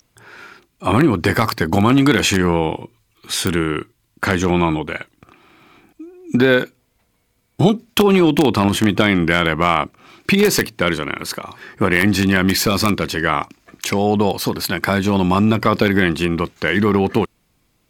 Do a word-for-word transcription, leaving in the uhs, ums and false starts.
あまりにもでかくてごまんにんぐらい収容する会場なので、で本当に音を楽しみたいんであれば ピーエー 席ってあるじゃないですか。いわゆるエンジニアミキサーさんたちがちょうどそうですね会場の真ん中あたりぐらいに陣取っていろいろ音を